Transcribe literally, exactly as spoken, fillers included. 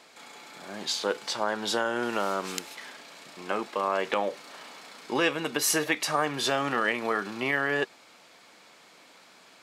Alright, select time zone. Um, nope, I don't live in the Pacific time zone or anywhere near it.